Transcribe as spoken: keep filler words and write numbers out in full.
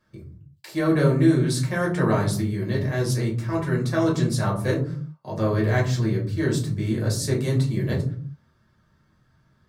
Kyodo News characterized the unit as a counterintelligence outfit, although it actually appears to be a SIGINT unit.